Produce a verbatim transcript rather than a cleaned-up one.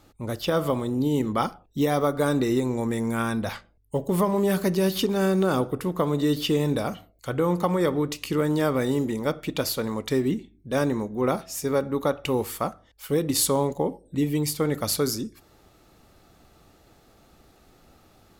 nga kyava mu nnyimba y'Abaganda ey'Engoma Eŋŋanda. Okuva mu myaka gya kinaana okutuuka mu gy'ekyenda, kadonkamu yabuutikirwa nnyo abayimbi nga Peterson Mutebi, Dani Mugula, Ssebadduka Toofa, Fred Sonko, Livingstone Kasozi,